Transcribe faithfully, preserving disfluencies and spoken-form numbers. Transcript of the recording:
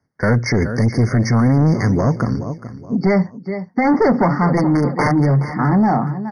Gertrude, thank you for joining me and welcome. Thank you for having me on your channel.